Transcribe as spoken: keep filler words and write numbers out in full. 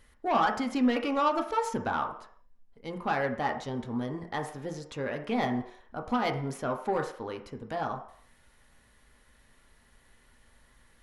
"What is he making all the fuss about?" inquired that gentleman, as the visitor again applied himself forcefully to the bell.